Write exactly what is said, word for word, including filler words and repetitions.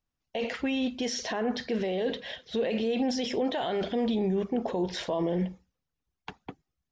Äquidistant gewählt, so ergeben sich unter anderem die Newton-Cotes-Formeln.